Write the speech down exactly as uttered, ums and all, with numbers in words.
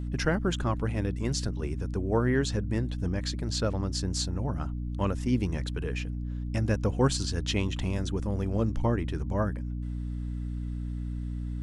The trappers comprehended instantly that the warriors had been to the Mexican settlements in Sonora on a thieving expedition, and that the horses had changed hands with only one party to the bargain.